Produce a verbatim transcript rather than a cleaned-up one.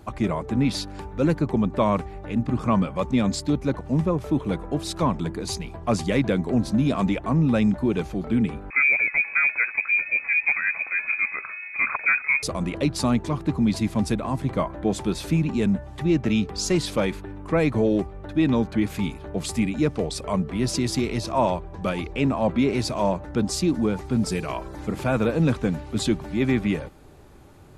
Akkurate nuus, billike kommentaar en programme wat nie aanstootlik, onwelvoeglik of skadelik is nie. As jy dink ons nie aan die aanlyn kode voldoen nie, aan die Uitsaai Klagtekommissie van Suid-Afrika, posbus vier een twee drie ses vyf, Craig Hall twee nul twee vier, of stuur die e-pos aan b c c s a by n a b s a punt co punt za. Vir verdere inligting besoek w w w